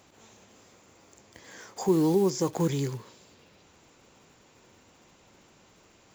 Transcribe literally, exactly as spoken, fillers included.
хуйло закурил